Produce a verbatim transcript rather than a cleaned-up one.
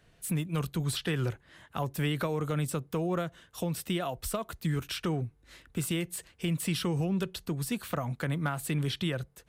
Nicht nur die Aussteller, auch die Vega-Organisatoren kommt die Absage teuer zu stehen. Bis jetzt haben sie schon hunderttausend Franken in die Messe investiert.